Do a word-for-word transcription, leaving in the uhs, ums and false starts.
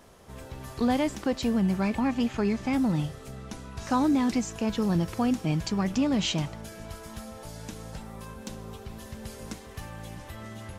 Let us put you in the right R V for your family. Call now to schedule an appointment to our dealership.